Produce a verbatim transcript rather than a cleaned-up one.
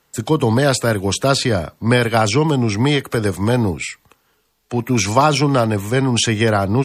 τομέα στα εργοστάσια με εργαζόμενους μη εκπαιδευμένους που τους βάζουν να ανεβαίνουν σε γερανούς